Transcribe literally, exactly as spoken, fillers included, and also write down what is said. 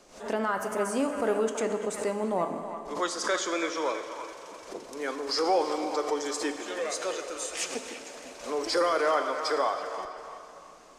тринадцять разів перевищує допустиму норму. Ви хочете сказати, що ви не вживали? Ні, ну вживав, но не такої же степені. Скажете, що... Ну вчора, реально вчора.